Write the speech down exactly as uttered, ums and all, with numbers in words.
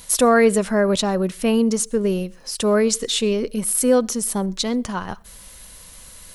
stories of her which I would fain disbelieve, stories that she is sealed to some Gentile.